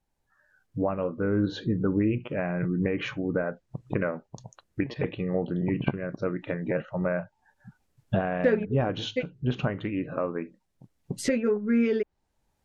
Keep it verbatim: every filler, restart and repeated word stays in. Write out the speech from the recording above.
one of those in the week, and we make sure that, you know, we're taking all the nutrients that we can get from it. And so yeah, just just trying to eat healthy. So you're really